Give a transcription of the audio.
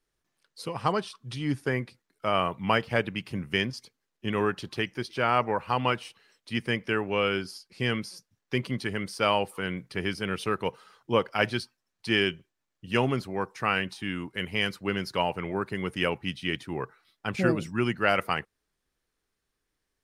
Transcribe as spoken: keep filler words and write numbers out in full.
So how much do you think uh, Mike had to be convinced in order to take this job, or how much do you think there was him thinking to himself and to his inner circle, look, I just did yeoman's work trying to enhance women's golf and working with the L P G A Tour. I'm sure mm. it was really gratifying.